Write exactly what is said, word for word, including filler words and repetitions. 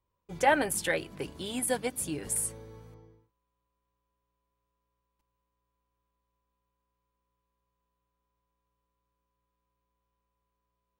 Demonstrate the ease of its use.